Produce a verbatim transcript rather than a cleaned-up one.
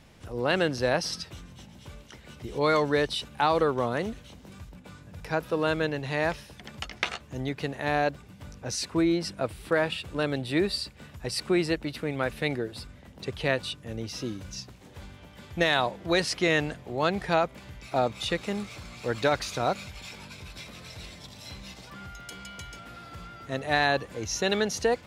lemon zest, the oil-rich outer rind. Cut the lemon in half, and you can add a squeeze of fresh lemon juice. I squeeze it between my fingers to catch any seeds. Now, whisk in one cup of chicken or duck stock, and add a cinnamon stick,